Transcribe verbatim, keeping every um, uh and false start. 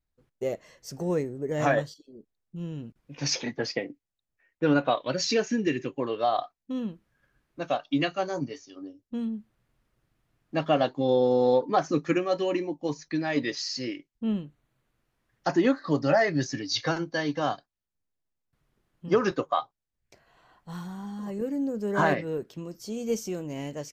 て、すごい羨はい。ましい。うん。確かに確かに。でもなんか私が住んでるところが、うん。なんか田舎なんですよね。うん。だからこう、まあその車通りもこう少ないですし、うん。あとよくこうドライブする時間帯がうん。夜とか、ああ、夜のドライはい。ブ気持ちいいですよね。確